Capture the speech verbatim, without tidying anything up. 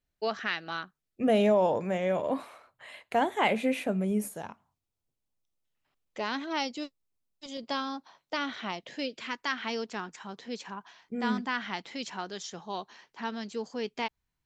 过海吗？没有没有，赶海是什么意思啊？赶海就就是当大海退，它大海有涨潮退潮，当嗯大海退潮的时候，他们就会带